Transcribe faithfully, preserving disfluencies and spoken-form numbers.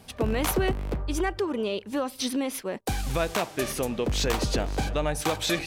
pomysły? Idź na turniej, wyostrz zmysły. Dwa etapy są do przejścia. Dla najsłabszych